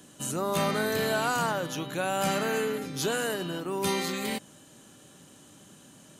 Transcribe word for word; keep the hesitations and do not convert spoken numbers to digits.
zone a giocare generosi.